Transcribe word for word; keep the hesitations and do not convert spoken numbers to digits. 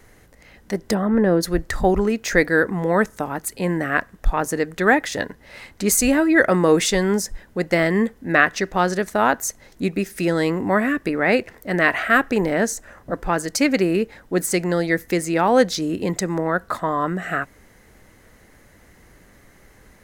the dominoes would totally trigger more thoughts in that positive direction. Do you see how your emotions would then match your positive thoughts? You'd be feeling more happy, right? And that happiness or positivity would signal your physiology into more calm, happy.